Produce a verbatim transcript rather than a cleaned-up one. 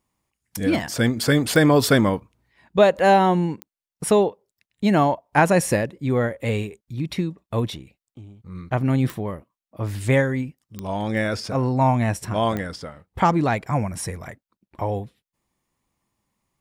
Yeah, yeah. Same, same, same old, same old. But um, so you know, as I said, you are a YouTube O G. Mm-hmm. I've known you for a very long ass time. A long ass time. Long ass time. Probably like I want to say like oh,